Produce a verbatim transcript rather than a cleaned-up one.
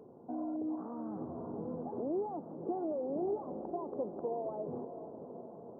Yes, Jimmy, yes, that's a boy.